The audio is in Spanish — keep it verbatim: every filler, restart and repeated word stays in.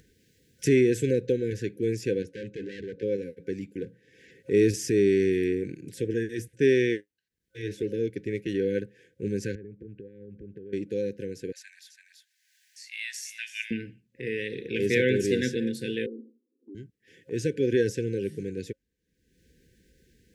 Sí, es una toma en secuencia bastante larga toda la película. Es eh, sobre este eh, soldado que tiene que llevar un mensaje de un punto A a un punto B y toda la trama se basa en eso. En eso. Sí, está bueno. Eh, lo fui a ver al cine ser. Cuando salió. Esa podría ser una recomendación.